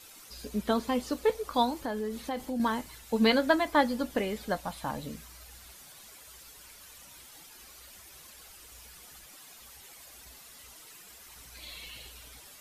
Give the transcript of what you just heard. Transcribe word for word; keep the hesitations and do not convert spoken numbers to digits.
Então sai super em conta, às vezes sai por, mais, por menos da metade do preço da passagem.